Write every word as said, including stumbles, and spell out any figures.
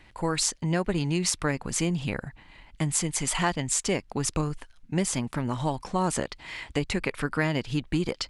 Course, nobody knew Sprague was in here, and since his hat and stick was both missing from the hall closet, they took it for granted he'd beat it.